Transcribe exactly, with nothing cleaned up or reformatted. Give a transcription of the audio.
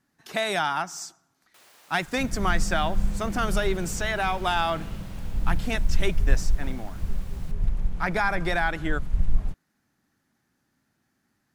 chaos, I think to myself, sometimes I even say it out loud, I can't take this anymore. I gotta get out of here.